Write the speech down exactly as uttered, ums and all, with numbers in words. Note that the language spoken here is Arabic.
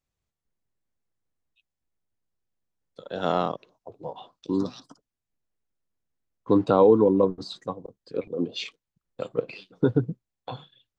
يا الله الله. كنت هقول والله بس اتلخبطت، يلا ماشي. يلا.